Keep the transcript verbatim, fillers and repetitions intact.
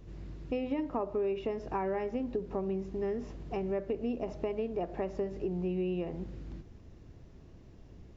Asian corporations are rising to prominence and rapidly expanding their presence in the region